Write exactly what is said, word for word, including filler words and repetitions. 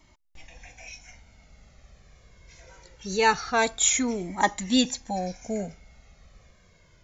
я хочу ответь пауку